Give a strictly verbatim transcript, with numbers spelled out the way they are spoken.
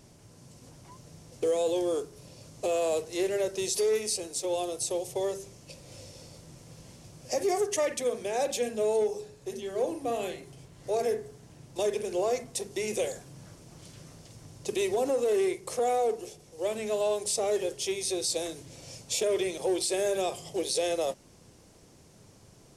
They're all over uh, the internet these days and so on and so forth. Have you ever tried to imagine, though, in your own mind, what it might have been like to be there? To be one of the crowd running alongside of Jesus and shouting, Hosanna, Hosanna.